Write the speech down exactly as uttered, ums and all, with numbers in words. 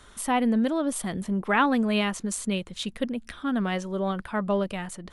sighed in the middle of a sentence and growlingly asked Miss Snaith if she couldn't economize a little on carbolic acid.